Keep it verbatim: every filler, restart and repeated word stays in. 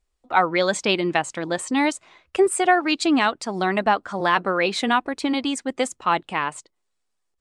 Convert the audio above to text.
Our real estate investor listeners, consider reaching out to learn about collaboration opportunities with this podcast.